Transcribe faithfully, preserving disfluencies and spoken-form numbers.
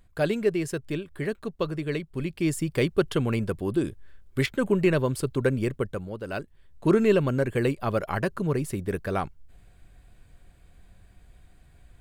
கலிங்க தேசத்தில் கிழக்குப் பகுதிகளை புலிகேசி கைப்பற்ற முனைந்தபோது, விஷ்ணுகுண்டின வம்சத்துடன் ஏற்பட்ட மோதலால் குறுநில மன்னர்களை அவர் அடக்குமுறை செய்திருக்கலாம்.